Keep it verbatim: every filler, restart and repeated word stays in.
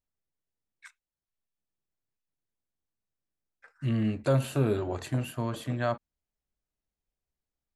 嗯，但是我听说新加